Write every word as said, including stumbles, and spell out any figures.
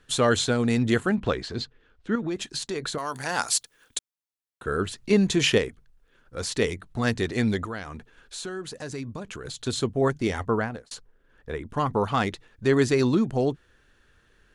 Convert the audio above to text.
are sewn in different places through which sticks are passed. Curves into shape. A stake planted in the ground serves as a buttress to support the apparatus. At a proper height, there is a loophole